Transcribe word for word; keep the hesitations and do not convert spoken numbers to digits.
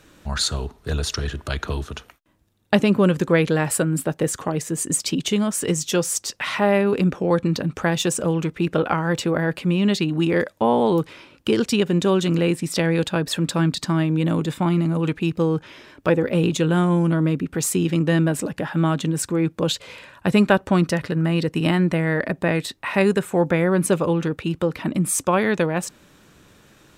more so illustrated by COVID. I think one of the great lessons that this crisis is teaching us is just how important and precious older people are to our community. We are all guilty of indulging lazy stereotypes from time to time, you know, defining older people by their age alone or maybe perceiving them as like a homogenous group. But I think that point Declan made at the end there about how the forbearance of older people can inspire the rest